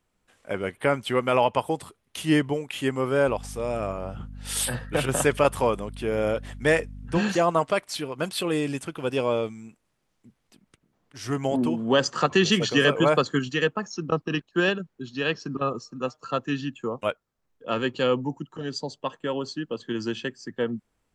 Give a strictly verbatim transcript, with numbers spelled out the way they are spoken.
Eh ben quand même, tu vois. Mais alors par contre, qui est bon, qui est mauvais, alors ça, euh, je sais pas trop. Donc, euh, mais donc il y a un impact sur, même sur les, les trucs, on va dire, euh, jeux mentaux, Ouais, on appelle stratégique, ça je comme dirais ça. plus, Ouais, parce que je dirais pas que c'est de l'intellectuel, je dirais que c'est de la, c'est de la stratégie, tu vois. ouais, Avec euh, beaucoup de connaissances par cœur aussi, parce que les échecs, c'est quand même